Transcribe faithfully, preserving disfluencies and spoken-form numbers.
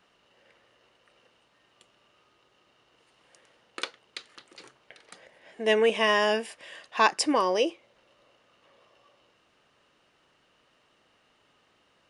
Then we have hot tamale.